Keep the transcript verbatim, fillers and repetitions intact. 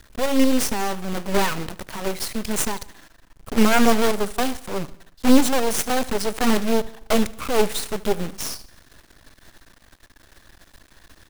throwing himself on the ground at the Caliph's feet, he said, "Commander of the faithful, Israel's slave is in front of you and craves forgiveness."